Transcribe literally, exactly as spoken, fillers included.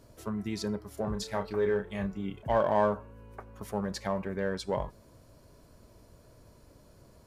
from these in the performance calculator and the R R performance calendar there as well.